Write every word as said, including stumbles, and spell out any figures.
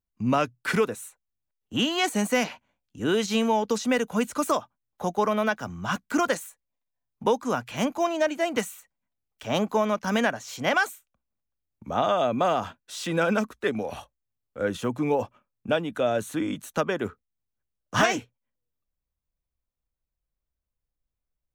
真っ黒です。いいえ先生、友人を貶めるこいつこそ心の中真っ黒です。僕は健康になりたいんです。健康のためなら死ねます。まあまあ、死ななくても。食後何かスイーツ食べる？はい。